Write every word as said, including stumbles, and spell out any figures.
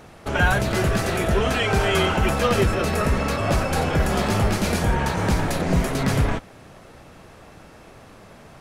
Including the utility system.